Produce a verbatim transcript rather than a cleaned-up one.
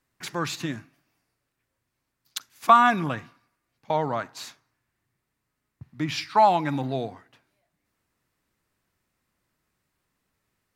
Verse ten. Finally, Paul writes, be strong in the Lord